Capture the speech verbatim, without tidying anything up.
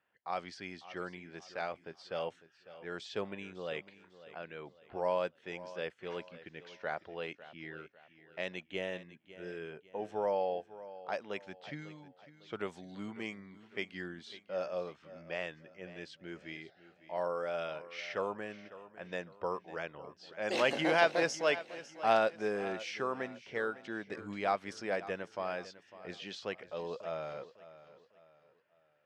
obviously his journey to the South itself. There are so many, like, I don't know, broad things that I feel like you can extrapolate here. And again, the overall, I like the two sort of looming figures uh, of men in this movie are uh, Sherman and then Burt Reynolds. And like you have this like uh, the Sherman character that who he obviously identifies as just like a uh,